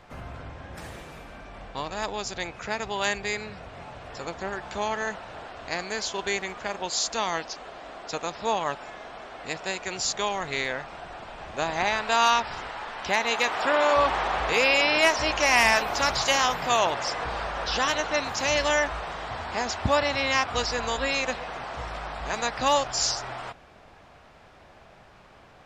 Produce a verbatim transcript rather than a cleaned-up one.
Well, that was an incredible ending to the third quarter, and this will be an incredible start to the fourth if they can score here. The handoff. Can he get through? Yes, he can. Touchdown, Colts. Jonathan Taylor has put Indianapolis in the lead, and the Colts